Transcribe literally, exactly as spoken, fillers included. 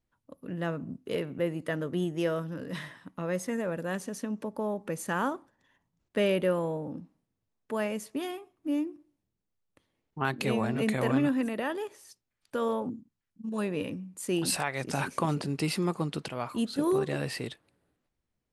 la, eh, editando vídeos. A veces de verdad se hace un poco pesado, pero pues bien, bien. Ah, qué En, bueno, en qué bueno. términos generales, todo muy bien. O Sí, sea, que sí, estás sí, sí, sí. contentísima con tu trabajo, ¿Y se podría tú? decir.